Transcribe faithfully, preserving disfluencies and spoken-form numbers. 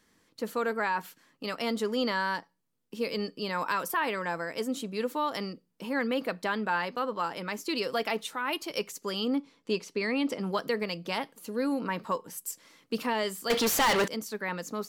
to photograph, you know, Angelina here in, you know, outside or whatever. Isn't she beautiful? And hair and makeup done by blah, blah, blah in my studio. Like, I try to explain the experience and what they're going to get through my posts. Because, like you said, with Instagram, it's mostly